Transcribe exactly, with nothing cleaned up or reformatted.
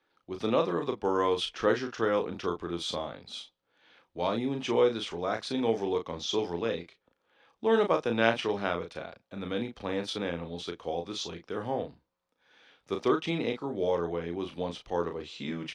with another of the borough's Treasure Trail interpretive signs. While you enjoy this relaxing overlook on Silver Lake, learn about the natural habitat and the many plants and animals that call this lake their home. The thirteen acre waterway was once part of a huge